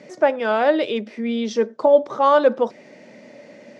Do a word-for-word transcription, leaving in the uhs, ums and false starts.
Espagnol et puis je comprends le pour